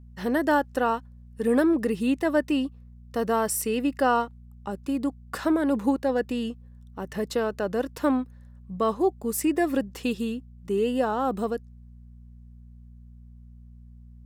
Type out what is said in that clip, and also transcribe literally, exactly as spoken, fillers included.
धनदात्रा ऋणं गृहीतवती तदा सेविका अतिदुःखम् अनुभूतवती, अथ च तदर्थं बहुकुसीदवृद्धिः देया अभवत्।